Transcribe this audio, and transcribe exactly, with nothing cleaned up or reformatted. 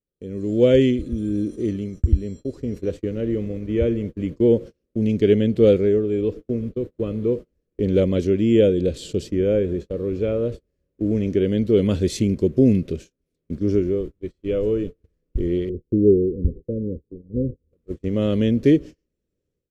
En Uruguay el, el empuje inflacionario mundial implicó un incremento de alrededor de dos puntos, cuando en la mayoría de las sociedades desarrolladas hubo un incremento de más de cinco puntos. Incluso yo decía hoy, eh, estuve en España hace un mes aproximadamente,